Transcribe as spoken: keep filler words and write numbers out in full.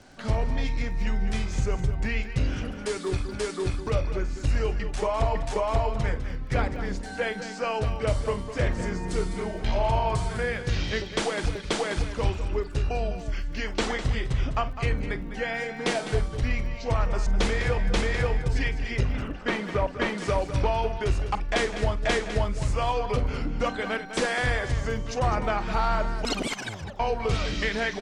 Call me if you need some deep. Little, little brother Silky Ball ballin'. Got this thing sold up from Texas to New Orleans. In West, West Coast with fools get wicked. I'm in the game, hella deep, tryna mill, mill ticket. Beans off, beans off boulders. I'm A one, A one soda. Ducking the tags and tryna hide. And hang